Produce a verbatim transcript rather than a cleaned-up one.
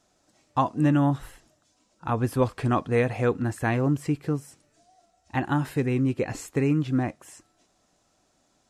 Up in the north, I was working up there helping asylum seekers, and after them you get a strange mix.